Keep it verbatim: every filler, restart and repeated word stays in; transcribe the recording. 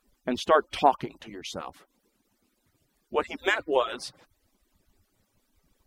and start talking to yourself. What he meant was,